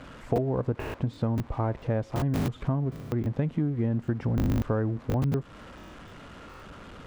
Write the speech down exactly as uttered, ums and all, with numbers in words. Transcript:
four of the Darkness Zone podcast. I'm your host, Comic Cody, and thank you again for joining me for a wonderful